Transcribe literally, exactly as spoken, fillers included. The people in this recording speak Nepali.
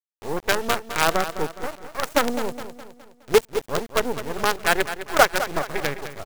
होटलमा आवासको असहनीय यस वरिपरि निर्माण कार्य पूरा गतिमा भइरहेको छ।